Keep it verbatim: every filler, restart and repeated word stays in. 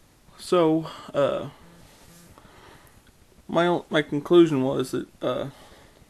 So, uh, my my conclusion was that uh,